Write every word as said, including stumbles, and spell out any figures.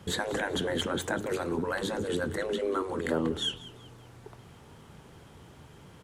S'han transmès l'estatus de noblesa des de temps immemorials.